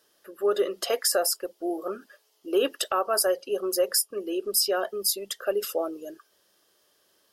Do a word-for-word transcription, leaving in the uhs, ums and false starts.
wurde in Texas geboren, lebt aber seit ihrem sechsten Lebensjahr in Südkalifornien.